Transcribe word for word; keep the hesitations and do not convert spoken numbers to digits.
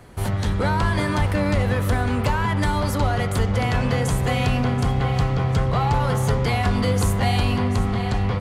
Running like a river from God knows what, it's the damnedest thing.